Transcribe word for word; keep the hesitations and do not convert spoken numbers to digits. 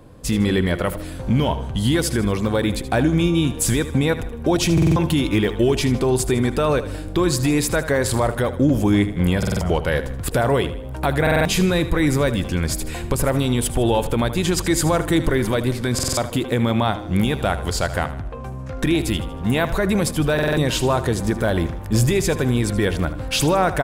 миллиметров. Но если нужно варить алюминий, цветмет, очень тонкие или очень толстые металлы, то здесь такая сварка, увы, не сработает. Второй. Ограниченная производительность. По сравнению с полуавтоматической сваркой, производительность сварки эм эм а не так высока. Третий. Необходимость удаления шлака с деталей. Здесь это неизбежно. Шлак